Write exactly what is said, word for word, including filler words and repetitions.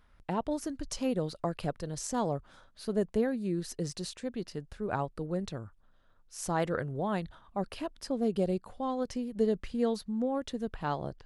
Apples and potatoes are kept in a cellar so that their use is distributed throughout the winter. Cider and wine are kept till they get a quality that appeals more to the palate.